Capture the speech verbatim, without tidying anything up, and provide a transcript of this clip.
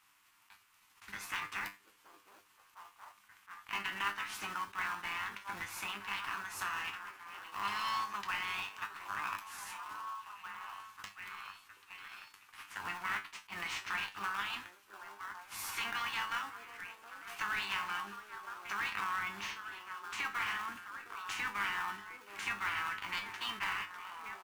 the center, and another single brown band from the same peak on the side, all the way across. So we worked in the straight line, single yellow, three yellow, three orange, two brown, two brown, two brown, and then came back